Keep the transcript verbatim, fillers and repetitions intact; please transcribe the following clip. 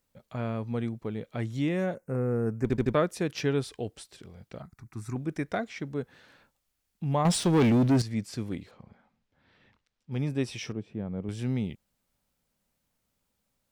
в Маріуполі, а є депортація через обстріли. Так? Тобто зробити так, щоб масово люди звідси виїхали. Мені здається, що росіяни розуміють,